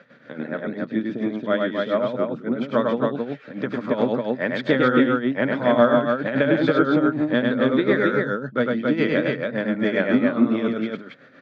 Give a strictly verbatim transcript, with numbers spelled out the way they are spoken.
And having to do things by yourself has been a struggle, and difficult, and scary, and hard, and uncertain, and severe, but you did, and then on the other